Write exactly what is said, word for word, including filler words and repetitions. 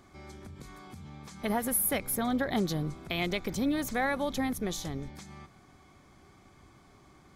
It has a six-cylinder engine and a continuous variable transmission.